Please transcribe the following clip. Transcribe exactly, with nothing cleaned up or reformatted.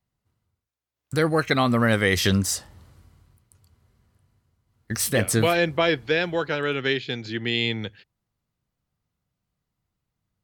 They're working on the renovations. Extensive. Yeah. Well, and by them working on the renovations, you mean